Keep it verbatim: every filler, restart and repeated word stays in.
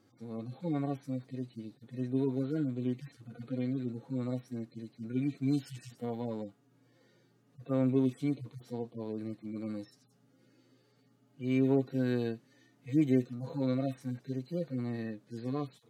духовно-нравственных критерий. То есть было блаженно были епископы, которые имели духовно-нравственные критерии. Других не существовало. Это он был ученик апостола Павла, Игнатий Богоносец. И вот, э, видя это духовно-нравственный авторитет, он и призывал,